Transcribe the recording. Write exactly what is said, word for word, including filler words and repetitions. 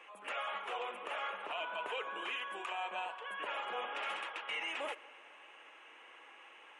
Hapa kondo ipo baba.